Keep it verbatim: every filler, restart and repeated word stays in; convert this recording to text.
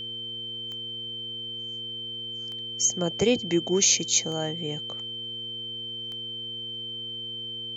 смотреть бегущий человек